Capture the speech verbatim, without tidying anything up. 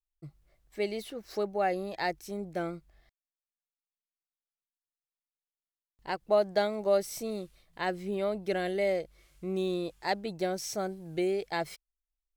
Felisu februari atindan akpodang gosin avion granlait ni Abidjan centre be